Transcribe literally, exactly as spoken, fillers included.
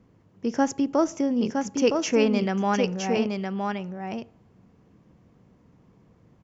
Because people still need because to take train in the morning, take right? train in the morning, right?